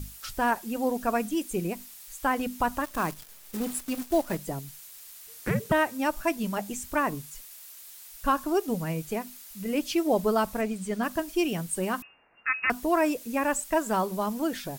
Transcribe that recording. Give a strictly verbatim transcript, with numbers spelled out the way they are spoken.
что его руководители стали потакать людским похотям. Это необходимо исправить. Как вы думаете, для чего была проведена конференция, о которой я рассказал вам выше?